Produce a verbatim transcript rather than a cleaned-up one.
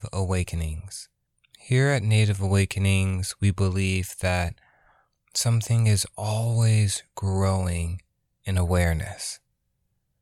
awakenings. Here at Native Awakenings, we believe that something is always growing in awareness.